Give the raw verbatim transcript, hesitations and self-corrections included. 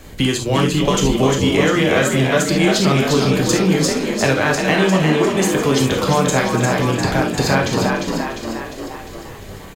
He has warned people to avoid the area as the investigation on the collision continues, and have asked anyone who witnessed the collision to contact the Napanee Detachment.